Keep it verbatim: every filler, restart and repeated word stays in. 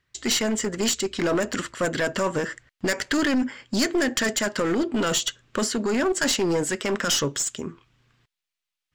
tysięcy dwieście kilometrów kwadratowych, na którym jedna trzecia to ludność posługująca się językiem kaszubskim.